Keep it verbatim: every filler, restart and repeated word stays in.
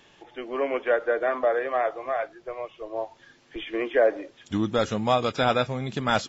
گفتگو رو مجددا برای مردم عزیز ما شما پیش بینی کردید. درود بر شما. ما البته هدفمون اینه که